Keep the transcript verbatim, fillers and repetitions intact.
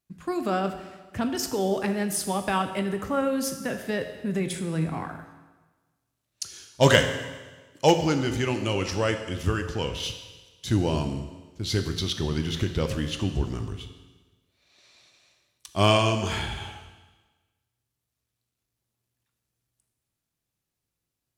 approve of, come to school, and then swap out into the clothes that fit who they truly are. Okay. Oakland, if you don't know, is right, is very close to um, to San Francisco, where they just kicked out three school board members. Um,